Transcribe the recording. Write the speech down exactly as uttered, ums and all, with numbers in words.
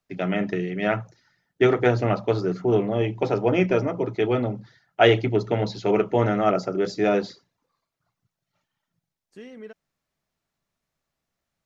prácticamente. Y mira, yo creo que esas son las cosas del fútbol, ¿no? Y cosas bonitas, ¿no? Porque, bueno, hay equipos como se sobreponen, ¿no? A las adversidades. Sí, mira,